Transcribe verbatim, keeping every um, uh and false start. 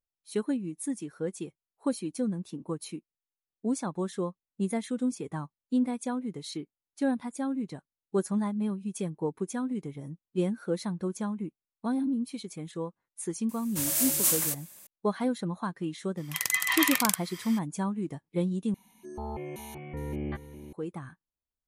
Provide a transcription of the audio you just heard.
学会与自己和解，或许就能挺过去。吴晓波说，你在书中写道，应该焦虑的事，就让他焦虑着。我从来没有遇见过不焦虑的人，连和尚都焦虑。王阳明去世前说，此心光明，应复何言？我还有什么话可以说的呢？这句话还是充满焦虑的，人一定回答。